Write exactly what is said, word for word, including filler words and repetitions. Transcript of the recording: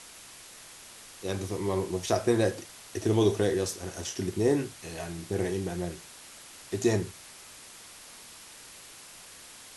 يعني انت ما ما فيش على التاني، لا. التاني برضه رايق يا اسطى، انا أنا شفت الاثنين، يعني الاثنين رايقين بامان. ايه تاني؟